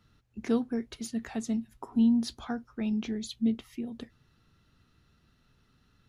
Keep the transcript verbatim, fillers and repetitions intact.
Gilbert is the cousin of Queens Park Rangers midfielder.